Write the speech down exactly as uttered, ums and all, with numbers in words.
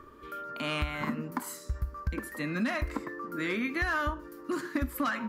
and extend the neck. There you go. It's like